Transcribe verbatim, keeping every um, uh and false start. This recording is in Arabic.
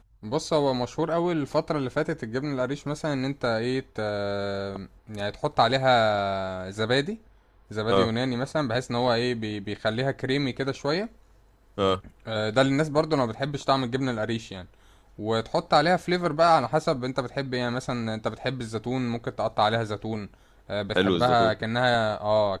بص، هو مشهور قوي الفترة اللي فاتت الجبنة القريش، مثلا ان انت ايه ت... يعني تحط عليها زبادي زبادي اه. يوناني مثلا، بحيث ان هو ايه بي... بيخليها كريمي كده شوية. اه. آه، ده للناس برضو اللي ما بتحبش طعم الجبنة القريش يعني. وتحط عليها فليفر بقى على حسب انت بتحب ايه، يعني مثلا انت بتحب الزيتون ممكن تقطع عليها زيتون. آه، حلو بتحبها الزيتون. كأنها اه